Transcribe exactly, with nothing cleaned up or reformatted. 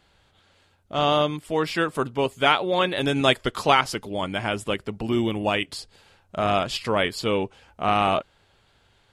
um, four shirt for both that one and then like the classic one that has like the blue and white uh, stripe. So uh,